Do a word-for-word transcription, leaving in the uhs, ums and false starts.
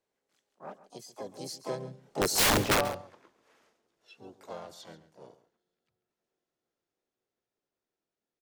What is the distance passenger Suka Center?